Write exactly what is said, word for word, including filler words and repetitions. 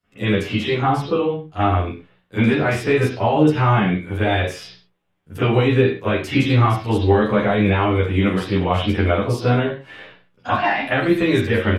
in a teaching hospital. Um, and then I say this all the time, that the way that like teaching hospitals work, like I now am at the University of Washington Medical Center, okay. everything is different